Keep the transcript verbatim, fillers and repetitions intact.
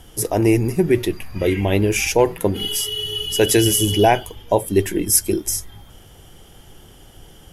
is uninhibited by minor shortcomings such as his lack of literary skills.